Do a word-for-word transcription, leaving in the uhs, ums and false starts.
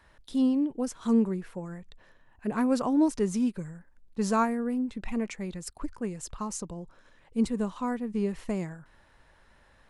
Keen was hungry for it, and I was almost as eager, desiring to penetrate as quickly as possible into the heart of the affair.